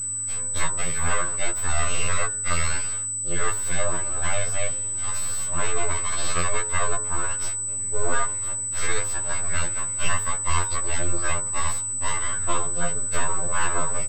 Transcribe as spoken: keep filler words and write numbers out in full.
Or